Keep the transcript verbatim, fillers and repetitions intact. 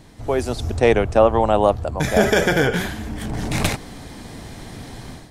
Poisonous potato. Tell everyone I love them, okay?